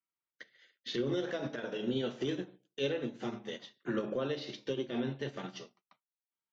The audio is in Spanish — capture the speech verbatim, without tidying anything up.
Según el Cantar de Mio Cid, eran infantes, lo cual es históricamente falso.